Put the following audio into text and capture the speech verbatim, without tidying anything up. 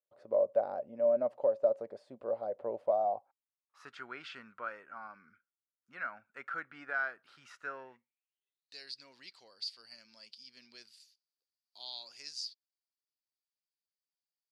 about that, you know, and of course that's like a super high profile situation, but um you know, it could be that he still there's no recourse for him, like even with all his